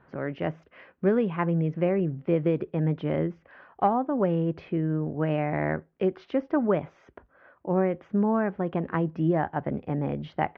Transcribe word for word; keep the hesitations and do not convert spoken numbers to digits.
or just really having these very vivid images, all the way to where it's just a wisp, or it's more of like an idea of an image that